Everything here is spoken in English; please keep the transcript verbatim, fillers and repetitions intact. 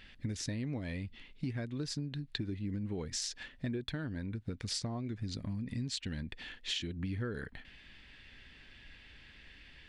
In the same way, he had listened to the human voice, and determined that the song of his own instrument should be heard.